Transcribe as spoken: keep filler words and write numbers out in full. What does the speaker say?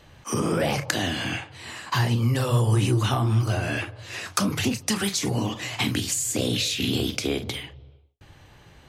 Wrecker, I know you hunger. Complete the ritual and be satiated.